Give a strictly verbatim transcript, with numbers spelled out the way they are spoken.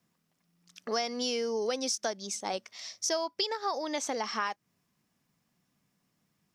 when you when you study psych. So pinakauna sa lahat,